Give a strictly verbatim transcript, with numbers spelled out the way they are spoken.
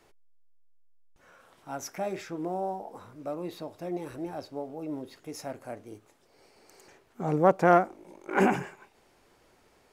از کی شما برای ساختن همه اسباب‌های موسیقی سر کردید؟ البته